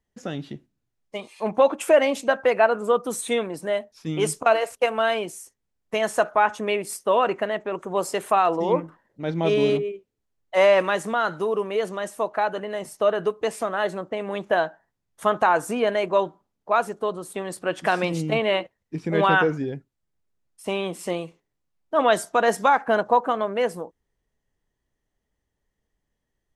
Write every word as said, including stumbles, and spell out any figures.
interessante. Sim, um pouco diferente da pegada dos outros filmes, né? Sim. Esse parece que é mais... Tem essa parte meio histórica, né? Pelo que você falou. Sim, mais maduro. E é mais maduro mesmo, mais focado ali na história do personagem. Não tem muita fantasia, né? Igual quase todos os filmes praticamente sim. tem, né? Esse não é um fantasia. Ar... Sim, sim. Não, mas parece bacana. Qual que é o nome mesmo?